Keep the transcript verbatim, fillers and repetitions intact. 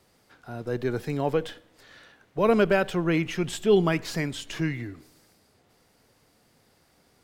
Uh, they did a thing of it. What I'm about to read should still make sense to you.